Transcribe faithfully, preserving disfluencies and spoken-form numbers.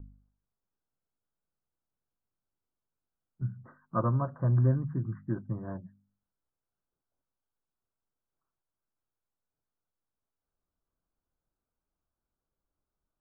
Adamlar kendilerini çizmiş diyorsun yani.